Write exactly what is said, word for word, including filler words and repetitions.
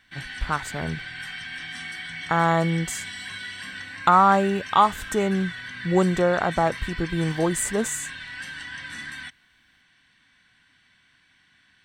pattern. And I often wonder about people being voiceless.